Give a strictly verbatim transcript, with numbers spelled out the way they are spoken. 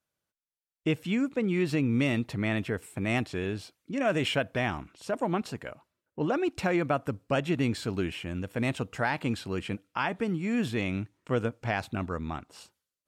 If you've been using Mint to manage your finances, you know they shut down several months ago. Well, let me tell you about the budgeting solution, the financial tracking solution I've been using for the past number of months.